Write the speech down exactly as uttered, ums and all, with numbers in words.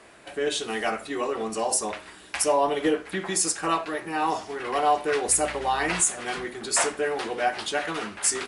fish, and I got a few other ones also. So I'm going to get a few pieces cut up right now. We're going to run out there, we'll set the lines, and then we can just sit there and we'll go back and check them and see